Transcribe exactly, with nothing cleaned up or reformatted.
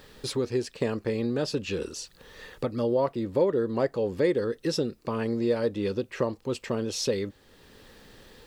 with his campaign messages. But Milwaukee voter Michael Vader isn't buying the idea that Trump was trying to save